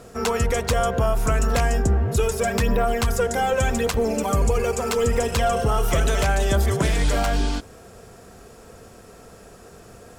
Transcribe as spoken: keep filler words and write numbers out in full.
Congo ika chapa front line. So sending down Masakala and the Puma. Bola Congo ika chapa front line. If you wake up.